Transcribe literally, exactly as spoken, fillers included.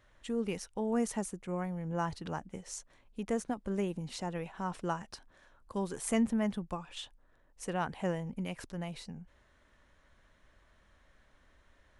Julius always has the drawing room lighted like this. He does not believe in shadowy half-light, calls it sentimental bosh, said Aunt Helen in explanation.